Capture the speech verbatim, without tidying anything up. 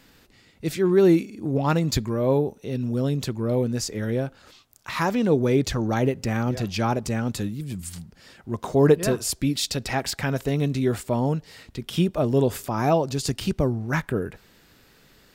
If you're really wanting to grow and willing to grow in this area, having a way to write it down, yeah. to jot it down, to record it yeah. to speech to text kind of thing into your phone, to keep a little file, just to keep a record